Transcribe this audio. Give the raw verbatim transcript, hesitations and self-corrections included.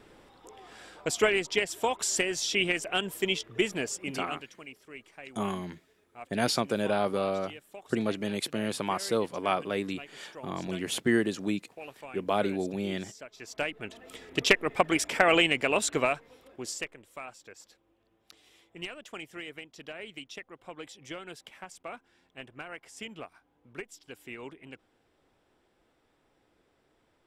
Australia's Jess Fox says she has unfinished business in the under twenty-three K one. Um, and that's something that I've uh, pretty much been experiencing myself a lot lately. Um, when your spirit is weak, your body will win. Such a statement. The Czech Republic's Karolina Galoskova was second fastest. In the under twenty-three event today, the Czech Republic's Jonas Kasper and Marek Sindler blitzed the field in the